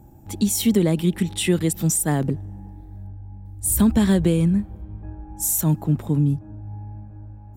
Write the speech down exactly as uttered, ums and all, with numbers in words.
issus de l'agriculture responsable, sans parabènes, sans compromis.